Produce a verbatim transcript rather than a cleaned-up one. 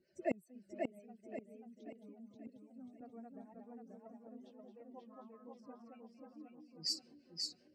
Isso, isso.